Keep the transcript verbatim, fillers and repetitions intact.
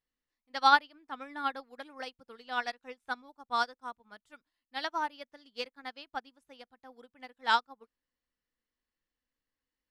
இந்த வாரியம் தமிழ்நாடு உடல் உழைப்பு தொழிலாளர்கள் சமூக பாதுகாப்பு மற்றும் நல வாரியத்தில் ஏற்கனவே பதிவு செய்யப்பட்ட உறுப்பினர்களாக